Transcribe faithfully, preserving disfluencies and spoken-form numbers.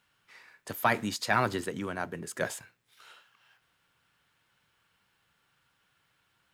to fight these challenges that you and I have been discussing?